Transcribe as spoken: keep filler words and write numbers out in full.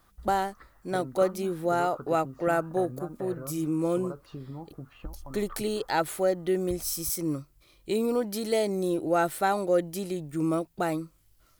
pas dans Côte d'Ivoire ou à la beaucoup pour du monde clic à fois deux mille six non et nous dit les ni wa fango dit li juma pan